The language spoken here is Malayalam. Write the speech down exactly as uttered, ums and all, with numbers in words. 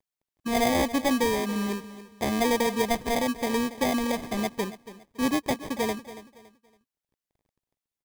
ന്യായാധിപന്റെ മുന്നിൽ തങ്ങളുടെ വ്യവഹാരം തെളിയിക്കാനുള്ള ശ്രമത്തിൽ ഇരു കക്ഷികളും